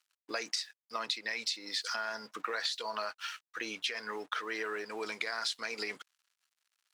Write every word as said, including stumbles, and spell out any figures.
late nineteen eighties and progressed on a pretty general career in oil and gas, mainly